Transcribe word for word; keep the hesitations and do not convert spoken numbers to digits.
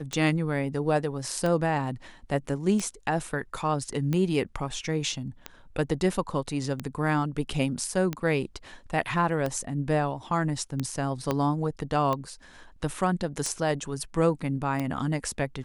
of January, the weather was so bad that the least effort caused immediate prostration, but the difficulties of the ground became so great that Hatteras and Bell harnessed themselves along with the dogs. The front of the sledge was broken by an unexpected